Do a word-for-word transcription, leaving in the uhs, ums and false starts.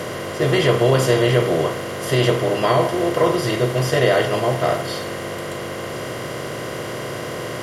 Cerveja boa é cerveja boa, seja por malte ou produzida com cereais não maltados.